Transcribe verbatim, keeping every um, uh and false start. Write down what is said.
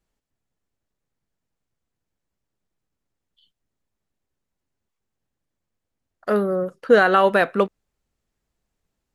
เออเผื่อเราแบบลบ